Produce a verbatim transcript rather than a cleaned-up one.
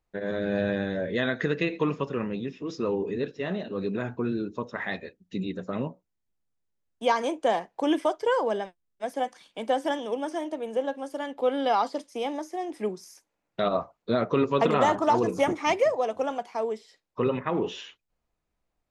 آه يعني كده كده كل فتره لما يجيب فلوس لو قدرت يعني ابقى اجيب لها كل فتره حاجه جديده، فاهمه؟ يعني انت كل فترة ولا مثلا، انت مثلا نقول مثلا انت بينزل لك مثلا كل عشر ايام مثلا فلوس، اه لا، كل فتره هتجيب لها كل عشر هحاول ايام حاجة ولا كل ما تحوش؟ كل ما احوش.